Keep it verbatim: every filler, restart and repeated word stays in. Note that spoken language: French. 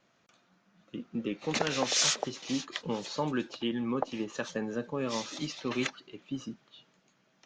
Des contingences artistiques ont semble-t-il motivé certaines incohérences historiques et physiques.